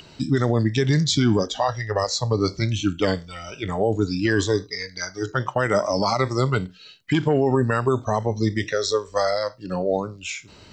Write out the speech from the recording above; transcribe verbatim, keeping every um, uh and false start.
You know, when we get into uh, talking about some of the things you've done, uh, you know, over the years, and, and uh, there's been quite a, a lot of them, and people will remember probably because of, uh, you know, Orange